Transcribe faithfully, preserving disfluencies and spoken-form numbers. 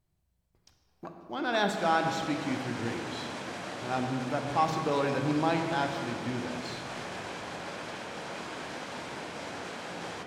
Why not ask God to speak to you through dreams? Um, that possibility that he might actually do this.